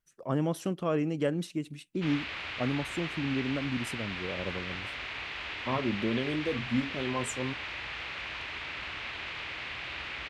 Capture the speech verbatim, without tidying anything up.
animasyon tarihine gelmiş geçmiş en iyi animasyon filmlerinden birisi bence ya Arabalar. Abi döneminde büyük animasyon